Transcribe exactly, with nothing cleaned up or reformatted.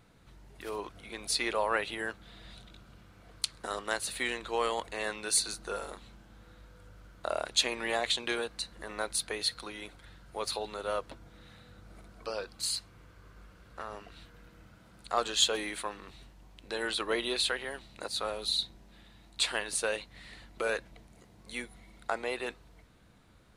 You'll, you can see it all right here. Um, that's the fusion coil, and this is the uh, chain reaction to it, and that's basically what's holding it up. But um, I'll just show you from, there's a radius right here, that's what I was trying to say, but you I made it